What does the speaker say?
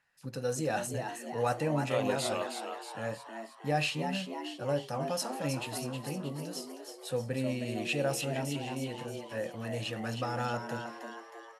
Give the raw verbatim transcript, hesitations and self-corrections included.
fruta das I As, né? Ou até onde a I A vai. É. E a China, ela está um passo à frente, isso não tem dúvidas, sobre geração de energia, é, uma energia mais barata,